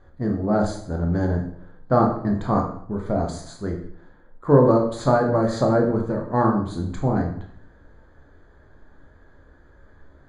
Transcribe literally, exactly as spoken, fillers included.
In less than a minute, Dot and Tot were fast asleep, curled up side by side with their arms entwined.